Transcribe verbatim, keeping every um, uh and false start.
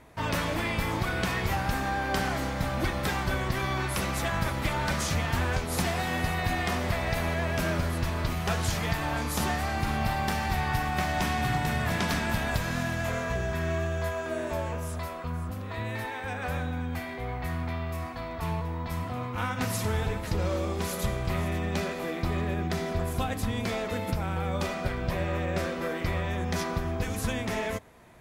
Fighting every power.